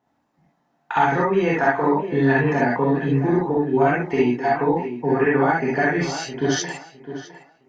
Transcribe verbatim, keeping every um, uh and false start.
Harrobietako lanetarako inguruko uharteetako obreroak ekarri zituzten.